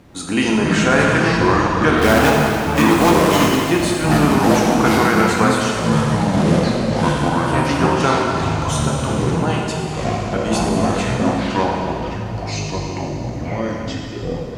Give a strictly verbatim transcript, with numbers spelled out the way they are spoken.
с глиняными шариками, пергамент и вот единственную ручку, которая нашлась в штанах. Я видел там пустоту, понимаете? Объяснил мальчик. Пустоту, понимаете?